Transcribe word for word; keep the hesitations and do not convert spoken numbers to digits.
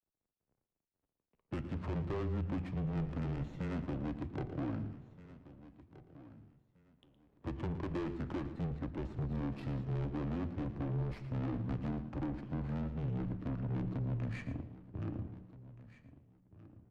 Эти фантазии почему им приносили какой-то покой. Потом, когда эти картинки посмотрел через много лет, я понял, что я увидел в прошлой жизни некоторые элементы будущего.